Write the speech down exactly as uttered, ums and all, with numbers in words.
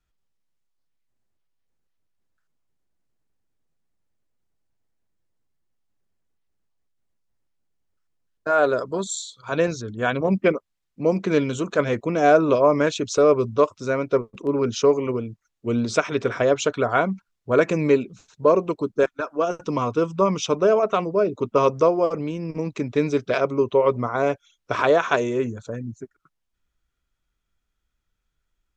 لا لا، بص هننزل يعني ممكن. ممكن النزول كان هيكون اقل، اه ماشي، بسبب الضغط زي ما انت بتقول والشغل وال... والسحلة الحياة بشكل عام. ولكن من... برضه كنت، لا، وقت ما هتفضى مش هتضيع وقت على الموبايل، كنت هتدور مين ممكن تنزل تقابله وتقعد معاه في حياة حقيقية، فاهم الفكرة؟